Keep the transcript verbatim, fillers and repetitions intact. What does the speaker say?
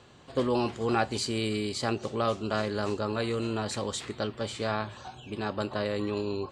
Tulungan po natin si Santo Cloud dahil hanggang ngayon nasa ospital pa siya, binabantayan yung